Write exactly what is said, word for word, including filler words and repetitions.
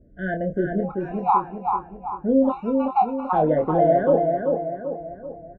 อ่านหนังสือพิมพ์ข่าวใหญ่ไปแล้ว